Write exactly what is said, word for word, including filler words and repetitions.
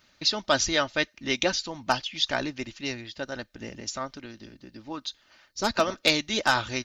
L'élection passée, en fait, les gars se sont battus jusqu'à aller vérifier les résultats dans les, les, les centres de, de, de, de vote. Ça a quand même aidé à arrêter